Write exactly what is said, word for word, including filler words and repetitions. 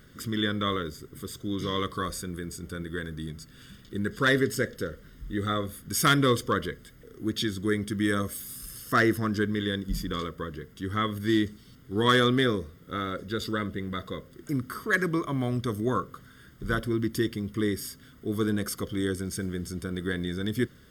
six million dollars for schools all across Saint Vincent and the Grenadines. In the private sector, you have the Sandals project, which is going to be a five hundred million E C dollar project. You have the Royal Mill uh, just ramping back up. Incredible amount of work that will be taking place over the next couple of years in Saint Vincent and the Grenadines. And if you